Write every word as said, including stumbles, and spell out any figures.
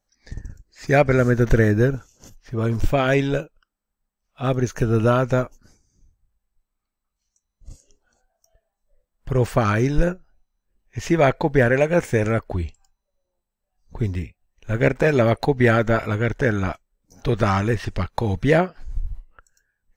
Si apre la MetaTrader, si va in File, apri scheda data, Profile e si va a copiare la cartella qui. Quindi la cartella va copiata, la cartella totale si fa copia